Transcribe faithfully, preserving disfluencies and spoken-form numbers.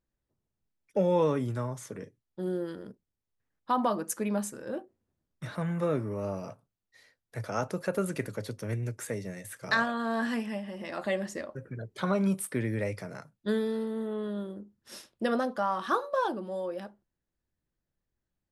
おー、いいな、それ。うん。ハンバーグ作ります？ハンバーグは、なんか後片付けとかちょっとめんどくさいじゃないですか。ああー、はいはいはいはい、わかりますよ。だからたまに作るぐらいかな。うーん。でもなんか、ハンバーグもや、